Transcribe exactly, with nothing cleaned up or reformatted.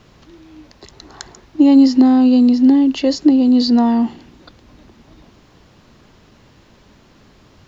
я не знаю я не знаю честно я не знаю